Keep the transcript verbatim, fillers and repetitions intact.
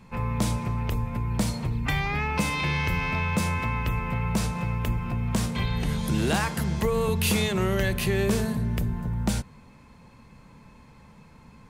Like a broken record,